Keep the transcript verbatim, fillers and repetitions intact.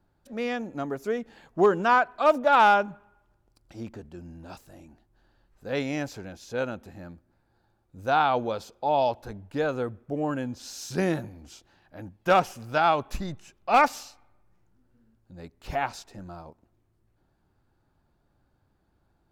men, number three, were not of God, he could do nothing. They answered and said unto him, Thou wast altogether born in sins, and dost thou teach us? And they cast him out.